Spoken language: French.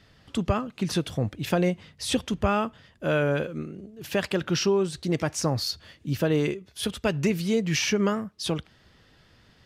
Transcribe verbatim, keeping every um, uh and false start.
Surtout pas qu'il se trompe. Il fallait surtout pas euh, faire quelque chose qui n'ait pas de sens. Il fallait surtout pas dévier du chemin sur le